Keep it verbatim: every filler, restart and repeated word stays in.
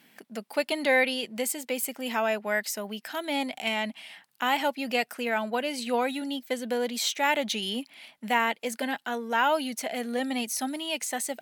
the quick and dirty, this is basically how I work. So we come in and I help you get clear on what is your unique visibility strategy that is going to allow you to eliminate so many excessive